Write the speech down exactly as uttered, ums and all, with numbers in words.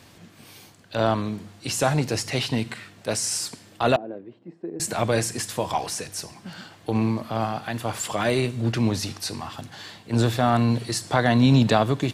Ähm, ich sage nicht, dass Technik das Aller, Allerwichtigste ist, aber es ist Voraussetzung, um äh, einfach frei gute Musik zu machen. Insofern ist Paganini da wirklich